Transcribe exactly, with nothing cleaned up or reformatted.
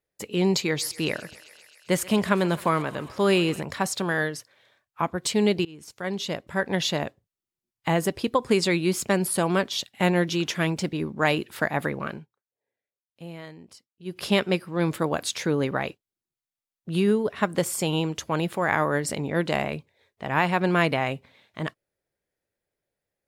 into your sphere. This can come in the form of employees and customers, opportunities, friendship, partnership. As a people pleaser, you spend so much energy trying to be right for everyone, and you can't make room for what's truly right. You have the same twenty-four hours in your day that I have in my day, and